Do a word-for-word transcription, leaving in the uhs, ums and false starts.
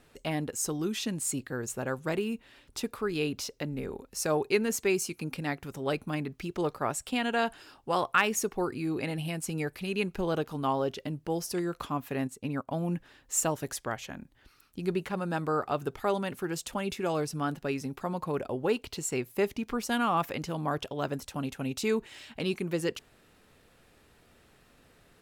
and solution seekers that are ready to create anew. So in this space, you can connect with like-minded people across Canada, while I support you in enhancing your Canadian political knowledge and bolster your confidence in your own self-expression. You can become a member of the Parliament for just twenty-two dollars a month by using promo code AWAKE to save fifty percent off until March eleventh, twenty twenty-two. And you can visit